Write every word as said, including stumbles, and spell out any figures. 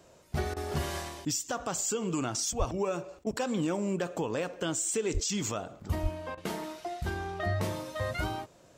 Está passando na sua rua o caminhão da coleta seletiva.